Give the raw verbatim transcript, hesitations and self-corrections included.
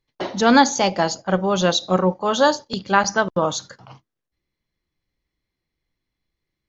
Zones seques, herboses o rocoses i clars de bosc.